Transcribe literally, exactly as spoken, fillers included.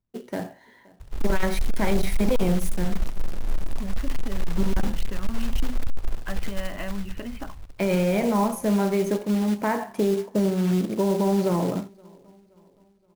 eu acho que faz diferença. Com certeza. Uhum. Extremamente, assim, é, é um diferencial. É, nossa, uma vez eu comi um patê com gorgonzola.